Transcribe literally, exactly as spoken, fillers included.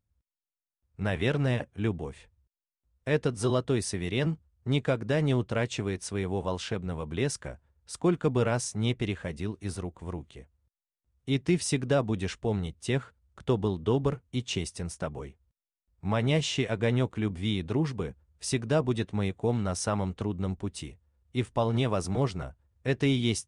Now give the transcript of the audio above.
Наверное, любовь. Этот золотой суверен никогда не утрачивает своего волшебного блеска, сколько бы раз не переходил из рук в руки. И ты всегда будешь помнить тех, кто был добр и честен с тобой. Манящий огонек любви и дружбы всегда будет маяком на самом трудном пути, и вполне возможно, это и есть